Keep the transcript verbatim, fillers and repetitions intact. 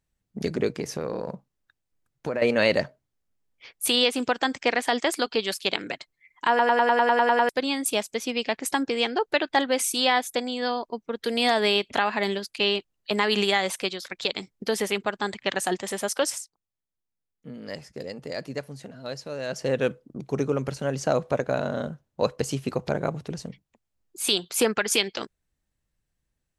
Yo creo que eso por ahí no era. Sí, es importante que resaltes lo que ellos quieren ver. Habla de la experiencia específica que están pidiendo, pero tal vez sí has tenido oportunidad de trabajar en los que, en habilidades que ellos requieren. Entonces es importante que resaltes esas cosas. Mm, excelente. ¿A ti te ha funcionado eso de hacer currículum personalizados para cada, o específicos para cada postulación? Sí, cien por ciento.